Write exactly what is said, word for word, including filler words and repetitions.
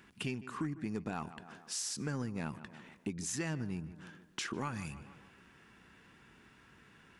came creeping about, smelling out, examining, trying.